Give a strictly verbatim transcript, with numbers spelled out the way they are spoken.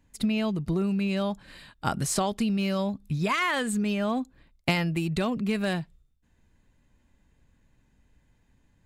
meal, the blue meal, uh, the salty meal, Yaz meal, and the don't give a